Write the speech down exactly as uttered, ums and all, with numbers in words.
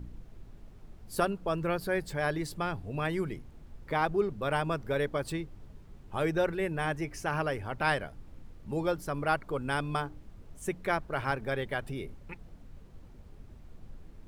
सन् पन्ध्र सय छयालिसमा हुमायूँले काबुल बरामद गरेपछि हैदरले नाजिक शाहलाई हटाएर मुगल सम्राटको नाममा सिक्का प्रहार गरेका थिए।